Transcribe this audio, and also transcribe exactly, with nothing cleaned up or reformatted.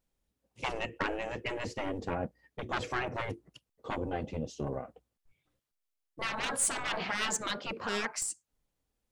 in, the, in this day and time, because frankly, COVID nineteen is still around. Now, once someone has monkeypox,